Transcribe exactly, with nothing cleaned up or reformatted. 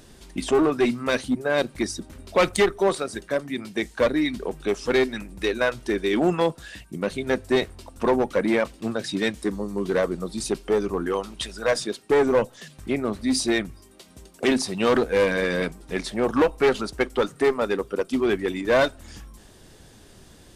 y solo de imaginar que se, cualquier cosa se cambien de carril o que frenen delante de uno, imagínate, provocaría un accidente muy muy grave, nos dice Pedro León. Muchas gracias, Pedro. Y nos dice el señor eh, el señor López respecto al tema del operativo de vialidad.